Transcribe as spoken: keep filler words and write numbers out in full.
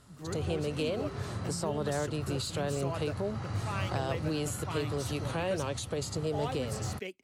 To him again, the solidarity of the Australian people uh, with the people of Ukraine, I expressed to him again.